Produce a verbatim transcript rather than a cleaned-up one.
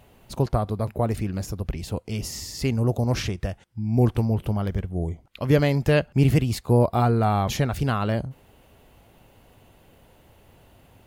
ascoltato da quale film è stato preso, e se non lo conoscete molto molto male per voi. Ovviamente mi riferisco alla scena finale